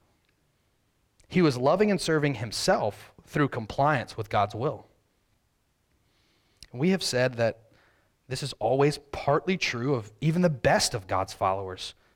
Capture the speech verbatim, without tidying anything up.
He was loving and serving himself through compliance with God's will. And we have said that this is always partly true of even the best of God's followers,